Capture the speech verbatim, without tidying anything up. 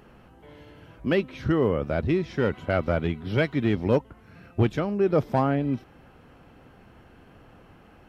Make sure that his shirts have that executive look which only the fine